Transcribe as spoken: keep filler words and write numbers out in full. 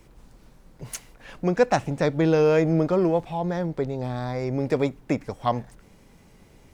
มึงก็ตัดสินใจไปเลยมึงก็รู้ว่าพ่อแม่มึงเป็นยังไงมึงจะไปติดกับความ